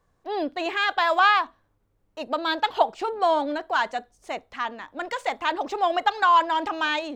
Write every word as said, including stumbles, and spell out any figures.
อืมตีห้าแปลว่าอีกประมาณตั้งหกชั่วโมงนะกว่าจะเสร็จทันอ่ะมันก็เสร็จทันหกชั่วโมงไม่ต้องนอนนอนทำไม